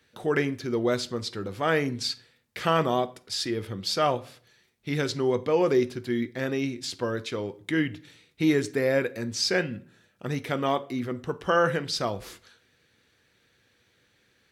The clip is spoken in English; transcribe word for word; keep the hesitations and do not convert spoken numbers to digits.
according to the Westminster Divines, cannot save himself. He has no ability to do any spiritual good. He is dead in sin, and he cannot even prepare himself.